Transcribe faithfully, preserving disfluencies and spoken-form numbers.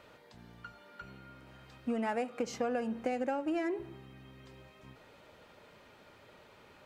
Y una vez que yo lo integro bien,